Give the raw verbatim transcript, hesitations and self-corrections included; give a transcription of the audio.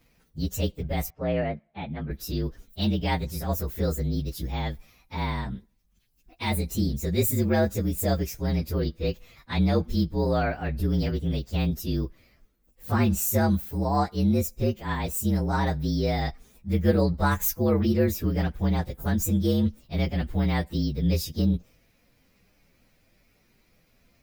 You take the best player at, at number two, and a guy that just also fills a need that you have um, as a team. So this is a relatively self-explanatory pick. I know people are, are doing everything they can to find some flaw in this pick. I've seen a lot of the uh, the good old box score readers who are going to point out the Clemson game, and they're going to point out the, the Michigan